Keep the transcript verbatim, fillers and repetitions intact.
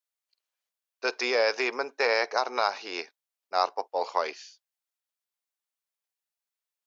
Dydy e ddim yn deg arna hi na'r bobl chwaith.